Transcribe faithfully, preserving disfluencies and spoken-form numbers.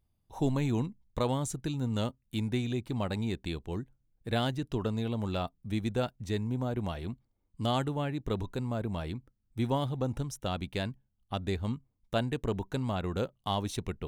ഹുമയൂൺ പ്രവാസത്തിൽ നിന്ന് ഇന്ത്യയിലേക്ക് മടങ്ങിയെത്തിയപ്പോൾ രാജ്യത്തുടനീളമുള്ള വിവിധ ജന്മിമാരുമായും നാടുവാഴി പ്രഭുക്കന്മാരുമായും വിവാഹബന്ധം സ്ഥാപിക്കാൻ അദ്ദേഹം തന്റെ പ്രഭുക്കന്മാരോട് ആവശ്യപ്പെട്ടു.